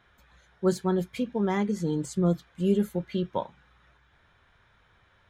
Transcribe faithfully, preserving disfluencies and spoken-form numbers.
was one of People magazine's most beautiful people.